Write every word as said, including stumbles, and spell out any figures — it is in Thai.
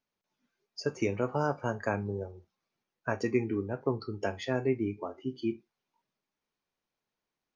เสถียรภาพทางการเมืองอาจจะดึงดูดนักลงทุนต่างชาติได้ดีกว่าที่คิด